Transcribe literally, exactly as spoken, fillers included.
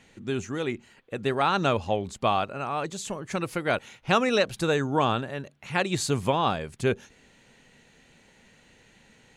There's really, there are no holds barred. And I just trying to figure out, how many laps do they run and how do you survive to...